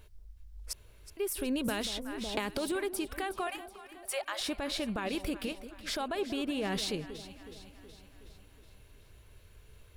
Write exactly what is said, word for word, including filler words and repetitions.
শ্রীনিবাস এত জোরে চিৎকার করে যে আশেপাশের বাড়ি থেকে সবাই বেরিয়ে আসে।